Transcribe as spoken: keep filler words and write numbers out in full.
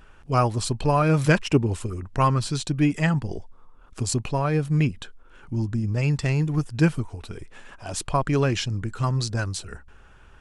While the supply of vegetable food promises to be ample, the supply of meat will be maintained with difficulty as population becomes denser.